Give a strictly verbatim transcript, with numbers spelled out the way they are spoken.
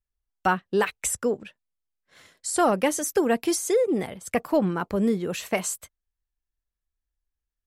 slippa lackskor. Sagas stora kusiner ska komma på nyårsfest.